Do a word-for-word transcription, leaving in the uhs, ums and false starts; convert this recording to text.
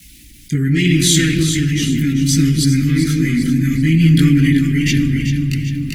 The remaining Serb population found themselves in an enclave in an Albanian-dominated region.